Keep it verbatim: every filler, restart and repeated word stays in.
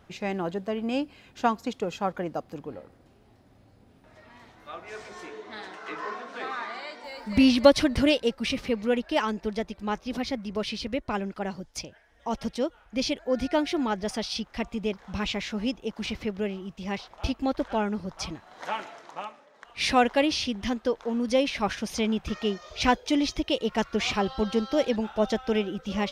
বিষয়ে নজরদারি নেই সংশ্লিষ্ট সরকারি দপ্তরগুলোর। বিশ বছর ধরে একুশে ফেব্রুয়ারিকে আন্তর্জাতিক মাতৃভাষা দিবস হিসেবে পালন করা হচ্ছে, অথচ দেশের অধিকাংশ মাদ্রাসার শিক্ষার্থীদের ভাষা শহীদ একুশে ফেব্রুয়ারির ইতিহাস ঠিকমতো পড়ানো হচ্ছে না। সরকারি সিদ্ধান্ত অনুযায়ী ষষ্ঠ শ্রেণী থেকেই সাতচল্লিশ থেকে একাত্তর সাল পর্যন্ত এবং পঁচাত্তরের ইতিহাস